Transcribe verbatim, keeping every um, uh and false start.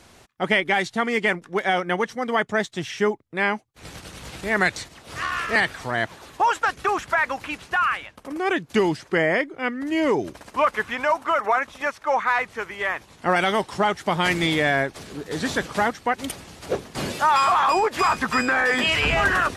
Okay, guys, tell me again. Uh, now, which one do I press to shoot now? Damn it. Ah, crap. Who's the douchebag who keeps dying? I'm not a douchebag. I'm new. Look, if you're no good, why don't you just go hide to the end? All right, I'll go crouch behind the, uh... Is this a crouch button? Ah, who dropped the grenade? Idiot!